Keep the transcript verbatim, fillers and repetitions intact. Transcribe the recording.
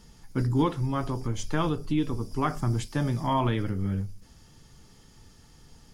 It guod moat op 'e stelde tiid op it plak fan bestimming ôflevere wurde.